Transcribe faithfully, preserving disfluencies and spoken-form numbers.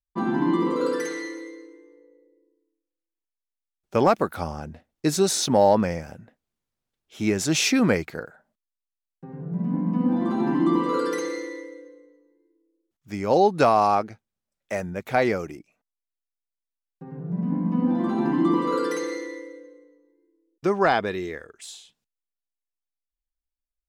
The leprechaun is a small man. He is a shoemaker. The old dog and the coyote. The rabbit ears.